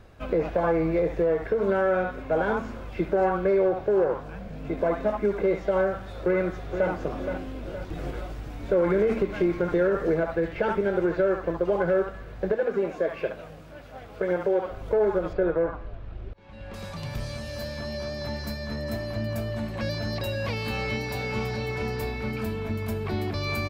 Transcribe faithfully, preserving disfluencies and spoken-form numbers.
It's by it's a Clonlara Balance. She's born May oh four. She's by top U K sire Graham's Samson. So a unique achievement there. We have the champion and the reserve from the one herd in the limousine section, bringing both gold and silver.